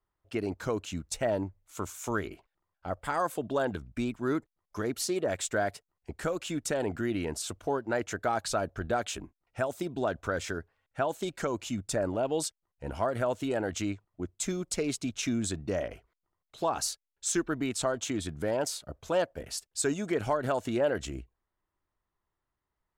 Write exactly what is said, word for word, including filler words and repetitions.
getting C O Q ten for free. Our powerful blend of beetroot, grapeseed extract, and C O Q ten ingredients support nitric oxide production, healthy blood pressure, healthy C O Q ten levels, and heart-healthy energy with two tasty chews a day. Plus, Super Beets Heart Chews Advance are plant-based, so you get heart-healthy energy